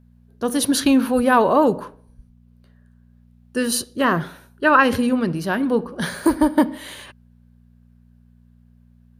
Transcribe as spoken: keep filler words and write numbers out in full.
Dat is misschien voor jou ook. Dus ja, jouw eigen Human Design boek.